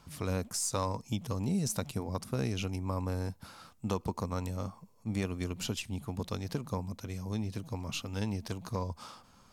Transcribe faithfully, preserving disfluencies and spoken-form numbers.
Flexo i to nie jest takie łatwe, jeżeli mamy do pokonania wielu, wielu przeciwników, bo to nie tylko materiały, nie tylko maszyny, nie tylko